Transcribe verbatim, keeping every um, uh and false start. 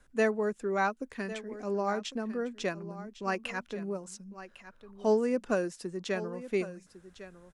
There were throughout the country a large number of gentlemen, like Captain Wilson, wholly opposed to the general feeling.